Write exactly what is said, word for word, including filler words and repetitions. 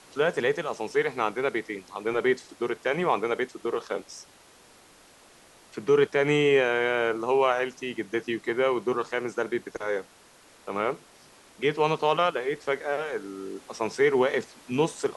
طلعت لقيت الاسانسير، احنا عندنا بيتين، عندنا بيت في الدور الثاني وعندنا بيت في الدور الخامس. في الدور الثاني اللي هو عيلتي جدتي وكده، والدور الخامس ده البيت بتاعي. تمام. جيت وانا طالع لقيت فجأة الاسانسير واقف نص